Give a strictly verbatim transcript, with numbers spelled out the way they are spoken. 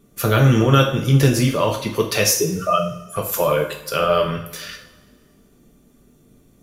vergangenen Monaten intensiv auch die Proteste in Iran verfolgt. Ähm,